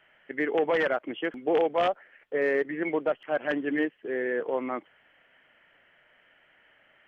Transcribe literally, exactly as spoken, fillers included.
bir oba yaratmışız. Bu oba e, bizim burada serhencimiz e, ondan